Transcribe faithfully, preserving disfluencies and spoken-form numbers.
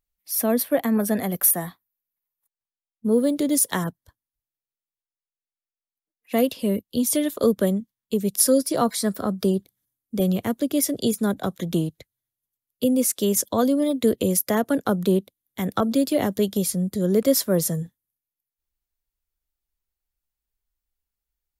Search for Amazon Alexa. Move into this app. Right here, instead of open, if it shows the option of update, then your application is not up to date. In this case, all you want to do is tap on update and update your application to the latest version.